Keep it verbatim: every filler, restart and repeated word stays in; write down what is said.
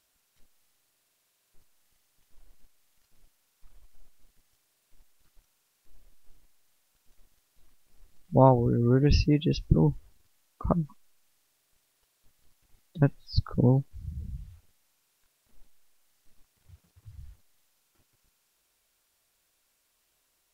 Wow, we really see this blue color. That's cool.